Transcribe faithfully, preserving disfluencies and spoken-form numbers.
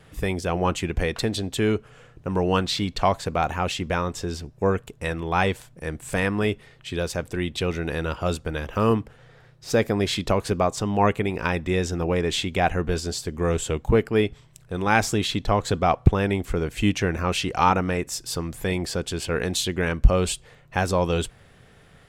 things I want you to pay attention to. Number one, she talks about how she balances work and life and family. She does have three children and a husband at home. Secondly, she talks about some marketing ideas and the way that she got her business to grow so quickly. And lastly, she talks about planning for the future and how she automates some things such as her Instagram post, has all those